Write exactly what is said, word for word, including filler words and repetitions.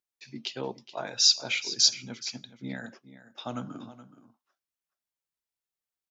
to be killed by a specially significant near Punamuu.